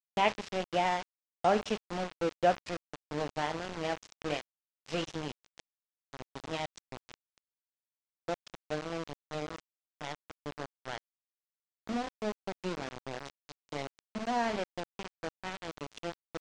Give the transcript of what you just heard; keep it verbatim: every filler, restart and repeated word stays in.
также я очень много доктора Лувана имел след в жизни. У меня просто было не знаю, как это было. Ну, это было. Знали, что это было,